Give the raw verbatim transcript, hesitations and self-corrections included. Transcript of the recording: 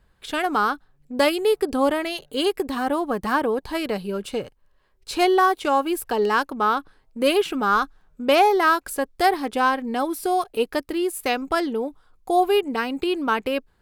ક્ષણમાં દૈનિક ધોરણે એક ધારો વધારો થઈ રહ્યો છે. છેલ્લા ચોવીસ કલાકમાં દેશમાં બે લાખ સત્તર હજાર નવસો એકત્રીસ સેમ્પલનું કોવિડ નાઇન્ટીન માટે